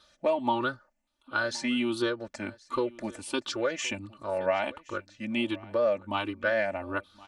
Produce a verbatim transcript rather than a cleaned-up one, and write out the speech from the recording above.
Well, Mona, I see you was able to cope with the situation all right, but you needed Bud mighty bad, I reckon.